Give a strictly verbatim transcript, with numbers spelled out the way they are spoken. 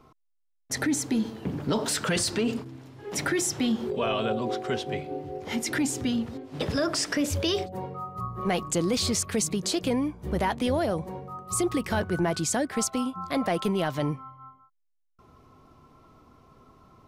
It's crispy. Looks crispy. It's crispy. Wow, that looks crispy. It's crispy. It looks crispy. Make delicious crispy chicken without the oil. Simply coat with Maggi So Crispy and bake in the oven.